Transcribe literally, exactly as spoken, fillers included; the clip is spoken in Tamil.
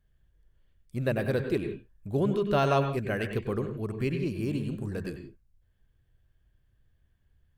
இந்த நகரத்தில் கோந்து தாலாவ் என்றழைக்கப்படும் ஒரு பெரிய ஏரியும் உள்ளது.